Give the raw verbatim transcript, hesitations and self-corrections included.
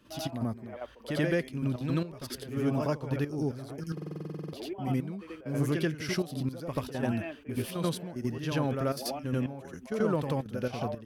maintenant. Québec nous dit non parce qu'il veut nous raccorder au... Mais nous, on veut quelque chose qui nous appartienne. Le financement est déjà en place, il ne manque que l'entente d'achat